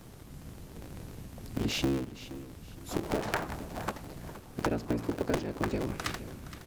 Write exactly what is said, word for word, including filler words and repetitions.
Jeśli super. Teraz Państwu pokażę, jak on działa.